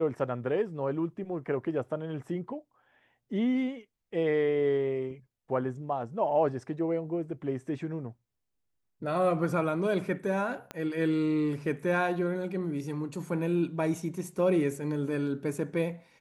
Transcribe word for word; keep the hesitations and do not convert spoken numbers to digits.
el San Andrés, no el último, creo que ya están en el cinco. Y, eh, ¿cuál es más? No, oye, es que yo vengo desde PlayStation uno. No, pues hablando del G T A, el, el G T A yo en el que me vicié mucho fue en el Vice City Stories, en el del P S P.